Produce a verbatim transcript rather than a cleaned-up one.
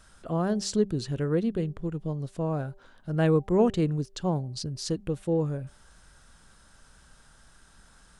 Iron slippers had already been put upon the fire, and they were brought in with tongs and set before her.